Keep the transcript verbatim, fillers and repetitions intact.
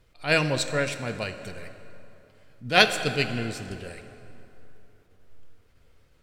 I almost crashed my bike today. That's the big news of the day.